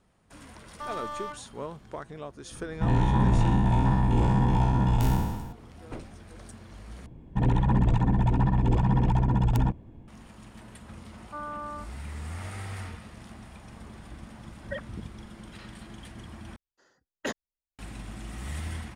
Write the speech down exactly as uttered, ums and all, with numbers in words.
Hello troops, well, parking lot is filling up as you can see.